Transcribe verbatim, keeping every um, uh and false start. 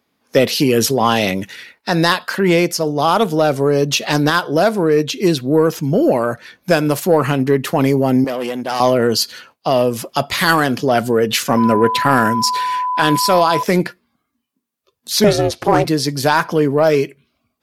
that he is lying. And that creates a lot of leverage, and that leverage is worth more than the four hundred twenty-one million dollars of apparent leverage from the returns. And so I think Susan's point is exactly right.